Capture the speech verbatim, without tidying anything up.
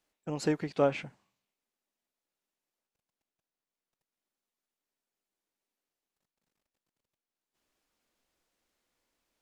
Eu não sei o que que tu acha.